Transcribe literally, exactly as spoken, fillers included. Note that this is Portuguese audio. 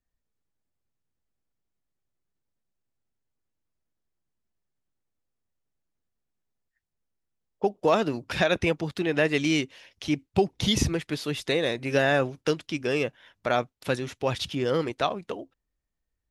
Concordo, o cara tem a oportunidade ali que pouquíssimas pessoas têm, né? De ganhar o tanto que ganha pra fazer o esporte que ama e tal. Então,